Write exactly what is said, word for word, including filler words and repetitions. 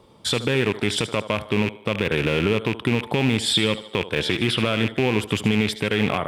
Beirutissa tapahtunutta verilöylyä tutkinut komissio totesi Israelin puolustusministerin